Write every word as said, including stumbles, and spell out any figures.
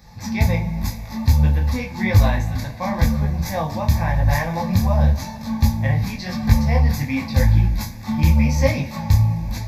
Skimming, but the pig realized that the farmer couldn't tell what kind of animal he was, and if he just pretended to be a turkey, he'd be safe.